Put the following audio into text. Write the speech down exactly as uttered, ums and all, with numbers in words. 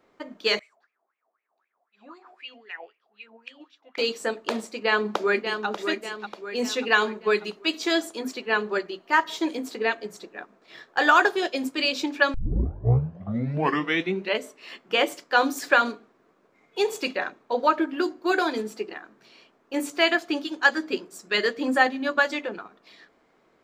Guess you feel like you need to take some Instagram worthy outfits, Instagram worthy pictures, Instagram worthy caption, Instagram, Instagram. A lot of your inspiration from a wedding dress guest comes from Instagram or what would look good on Instagram, instead of thinking other things, whether things are in your budget or not.